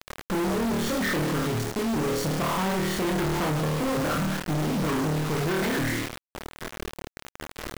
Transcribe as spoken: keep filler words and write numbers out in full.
Promoting social grades theorists at the higher standard come before them, neither will put their energy.